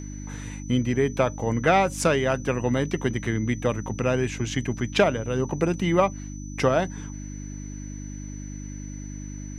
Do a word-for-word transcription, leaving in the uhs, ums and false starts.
in diretta con Gazza e altri argomenti, quindi che vi invito a recuperare sul sito ufficiale Radio Cooperativa, cioè